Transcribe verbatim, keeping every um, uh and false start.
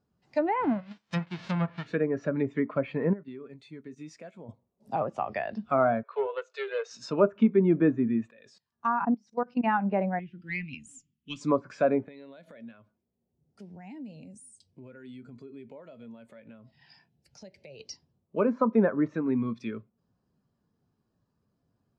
Come in. Thank you so much for fitting a seventy-three question interview into your busy schedule. Oh, it's all good. All right, cool. Let's do this. So what's keeping you busy these days? Uh, I'm just working out and getting ready for Grammys. What's the most exciting thing in life right now? Grammys. What are you completely bored of in life right now? Clickbait. What is something that recently moved you?